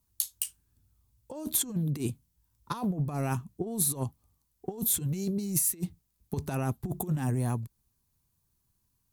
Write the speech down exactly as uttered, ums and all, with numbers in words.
Otu nde amụbara ụzọ otu n'ime ise pụtara puku narị abụọ.